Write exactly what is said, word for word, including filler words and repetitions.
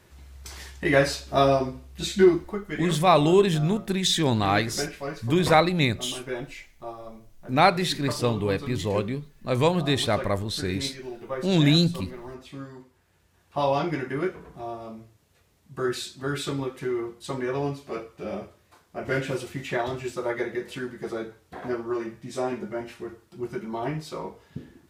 Os valores nutricionais dos alimentos. Na descrição do episódio, nós vamos deixar para vocês um link very very similar to some of the other ones, but uh, my bench has a few challenges that I got to get through because I never really designed the bench with with it in mind. So